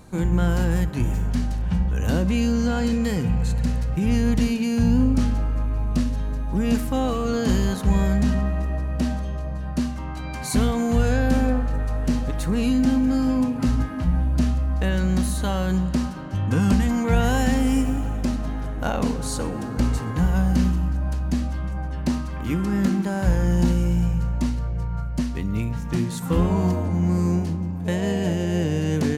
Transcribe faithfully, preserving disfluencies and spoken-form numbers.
My dear, but I'll be lying next here to you. We fall as one, somewhere between the moon and the sun, burning bright our soul tonight. You and I, beneath this full moon paradise.